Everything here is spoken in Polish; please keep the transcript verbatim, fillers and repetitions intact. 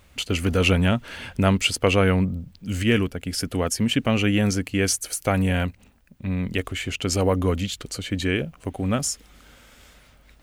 czy też wydarzenia nam przysparzają wielu takich sytuacji. Myśli pan, że język jest w stanie jakoś jeszcze załagodzić to, co się dzieje wokół nas?